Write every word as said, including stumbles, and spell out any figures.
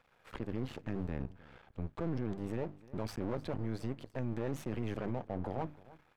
Friedrich Händel. Donc comme je le disais, dans ses Water Music, Händel s'érige vraiment en grand